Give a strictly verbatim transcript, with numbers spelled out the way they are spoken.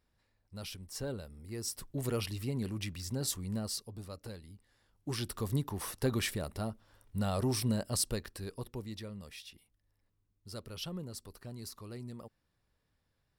Naszym celem jest uwrażliwienie ludzi biznesu i nas, obywateli, użytkowników tego świata, na różne aspekty odpowiedzialności. Zapraszamy na spotkanie z kolejnym